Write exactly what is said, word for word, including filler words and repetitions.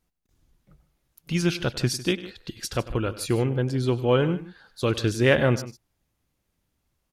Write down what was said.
Diese Statistik, die Extrapolation, wenn Sie so wollen, sollte sehr ernst